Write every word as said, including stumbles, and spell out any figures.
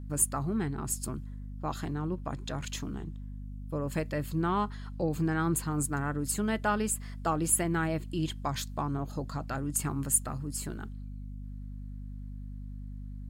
վստահում են Աստծուն, վախենալու պատճառ չունեն, որովհետև նա, ով նրանց հանձնարարություն է տալիս, տալիս է նաև իր պաշտպանող հոգատարության վստահությունը։